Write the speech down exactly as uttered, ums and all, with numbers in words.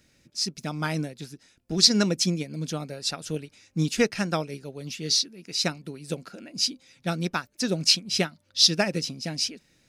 是比较 minor， 就是不是那么经典那么重要的小说里，你却看到了一个文学史的一个向度，一种可能性，然后你把这种倾向时代的倾向写